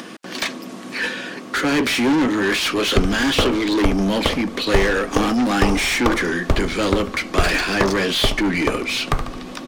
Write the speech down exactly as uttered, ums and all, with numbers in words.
Tribes Universe was a massively multiplayer online shooter developed by Hi-Rez Studios.